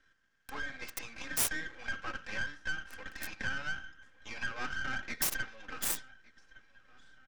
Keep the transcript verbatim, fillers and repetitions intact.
Pueden distinguirse una parte alta, fortificada, y una baja extramuros.